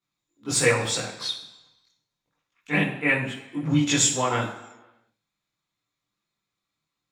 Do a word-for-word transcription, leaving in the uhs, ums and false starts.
the sale of sex. And and we just want to